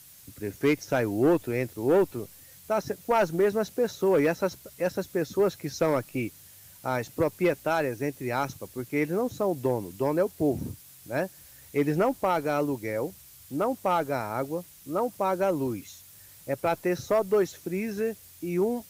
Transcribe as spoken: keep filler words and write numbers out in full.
o prefeito, sai o outro, entra o outro, está com as mesmas pessoas. E essas, essas pessoas que são aqui as proprietárias, entre aspas, porque eles não são o dono, o dono é o povo, né? Eles não pagam aluguel, não pagam água, não pagam luz. É para ter só dois freezer e um